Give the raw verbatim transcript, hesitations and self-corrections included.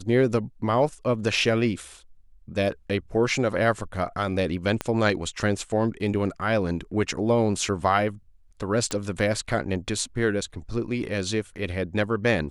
near the mouth of the Shelif that a portion of Africa on that eventful night was transformed into an island which alone survived. The rest of the vast continent disappeared as completely as if it had never been.